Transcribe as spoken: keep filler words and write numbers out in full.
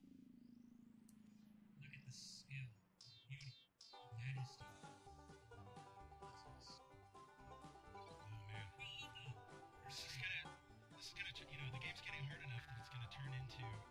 Look at the skill, beauty, majesty. Oh man. This is gonna, this is gonna, you know, the game's getting hard enough that it's gonna turn into